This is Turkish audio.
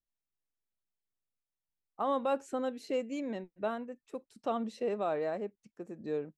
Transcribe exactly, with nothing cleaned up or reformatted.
Ama bak sana bir şey diyeyim mi? Bende çok tutan bir şey var ya. Hep dikkat ediyorum.